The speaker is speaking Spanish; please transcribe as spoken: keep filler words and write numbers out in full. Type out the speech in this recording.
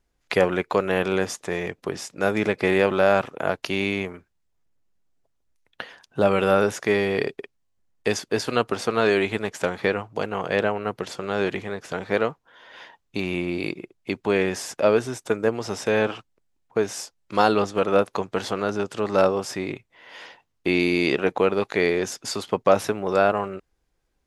que hablé con él, este, pues nadie le quería hablar. Aquí, la verdad es que es, es una persona de origen extranjero. Bueno, era una persona de origen extranjero y, y pues a veces tendemos a ser, pues, malos, ¿verdad? Con personas de otros lados y, y recuerdo que s- sus papás se mudaron